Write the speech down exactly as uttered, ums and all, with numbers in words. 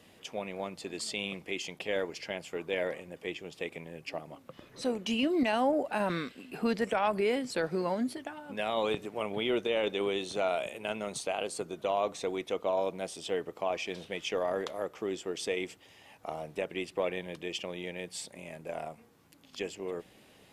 twenty-one to the scene. Patient care was transferred there, and the patient was taken into trauma. So do you know um, who the dog is or who owns the dog? No, it, when we were there, there was uh, an unknown status of the dog, so we took all necessary precautions, made sure our, our crews were safe. Uh, deputies brought in additional units, and uh, just were